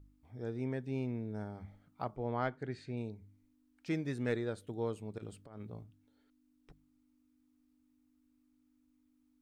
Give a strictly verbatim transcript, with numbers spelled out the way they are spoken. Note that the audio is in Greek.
Δηλαδή με την απομάκρυση τσιν της μερίδας του κόσμου τέλος πάντων